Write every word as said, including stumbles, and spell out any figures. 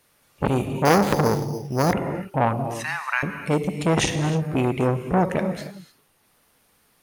He also worked on several educational video programs.